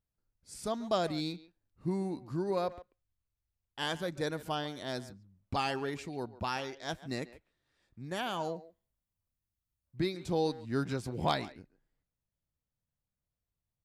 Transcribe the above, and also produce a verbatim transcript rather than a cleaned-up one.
somebody who grew up as identifying as biracial or bi-ethnic now being told you're just white.